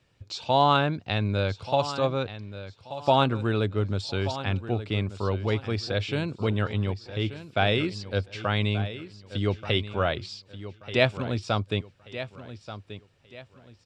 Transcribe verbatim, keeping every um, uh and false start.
time and the cost of it, find a really good masseuse and book in for a weekly session when you're in your peak phase of training for your peak race. Definitely something. Definitely something. Definitely.